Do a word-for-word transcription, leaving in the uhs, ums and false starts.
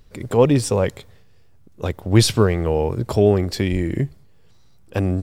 God is like like whispering or calling to you, and